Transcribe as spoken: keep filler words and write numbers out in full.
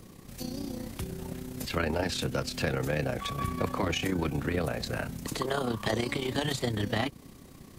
It's very nice that that's tailor-made, actually. Of course, you wouldn't realize that. It's an old paddock, because you've got to send it back.